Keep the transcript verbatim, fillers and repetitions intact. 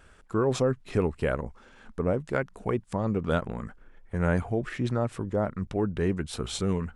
Girls are kittle cattle, but I've got quite fond of that one, and I hope she's not forgotten poor David so soon.